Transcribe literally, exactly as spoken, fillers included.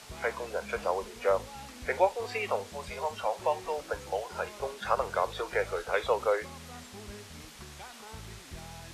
批工人出走嘅現象。蘋果公司同富士康廠方都並冇提供產能減少嘅具體數據。